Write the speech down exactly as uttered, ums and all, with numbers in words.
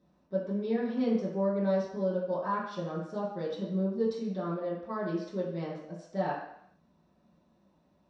But the mere hint of organized political action on suffrage had moved the two dominant parties to advance a step.